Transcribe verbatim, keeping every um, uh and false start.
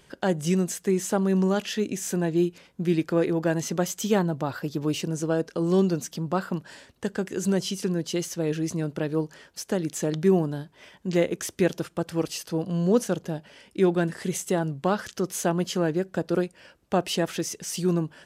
Одиннадцатый, самый младший из сыновей великого Иоганна Себастьяна Баха. Его еще называют лондонским Бахом, так как значительную часть своей жизни он провел в столице Альбиона. Для экспертов по творчеству Моцарта Иоганн Христиан Бах – тот самый человек, который, пообщавшись с юным